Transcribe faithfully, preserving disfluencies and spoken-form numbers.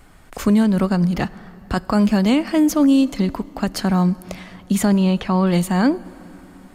구 년으로 갑니다. 박광현의 한 송이 들국화처럼, 이선희의 겨울 애상,